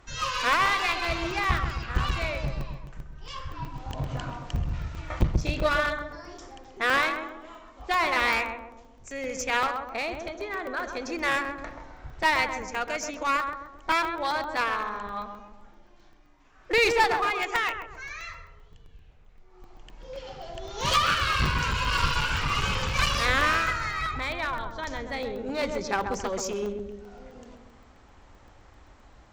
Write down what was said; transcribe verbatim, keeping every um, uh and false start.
啊，两个一样，好，对。西瓜，来，再来，子乔，哎，前进啊，你们要前进啊。再来，子乔跟西瓜，帮我找绿色的花椰菜。啊，没有，算男生赢，因为子乔不熟悉。